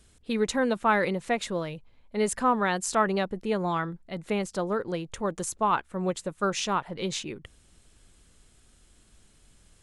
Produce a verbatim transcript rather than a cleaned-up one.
He returned the fire ineffectually, and his comrades, starting up at the alarm, advanced alertly toward the spot from which the first shot had issued.